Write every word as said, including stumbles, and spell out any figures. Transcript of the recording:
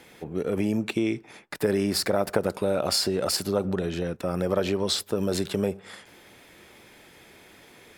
výjimky, který zkrátka takhle asi, asi to tak bude, že ta nevraživost mezi těmi